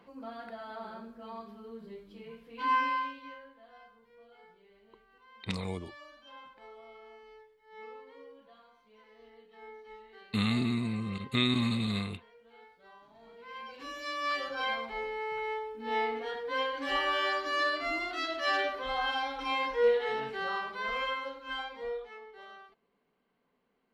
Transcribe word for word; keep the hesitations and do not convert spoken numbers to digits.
なるほど。うーん、うーん。